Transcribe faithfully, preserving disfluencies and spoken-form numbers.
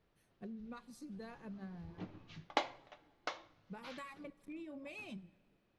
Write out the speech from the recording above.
المحشي ده انا بقعد اعمل فيه يومين.